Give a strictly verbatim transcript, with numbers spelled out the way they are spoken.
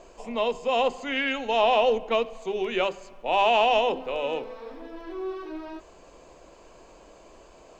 Нас засылал к отцу я Спатов.